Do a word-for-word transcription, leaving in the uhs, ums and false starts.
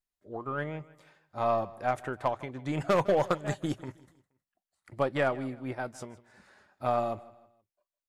ordering uh, after talking to Dino on the. But yeah, we we had some uh,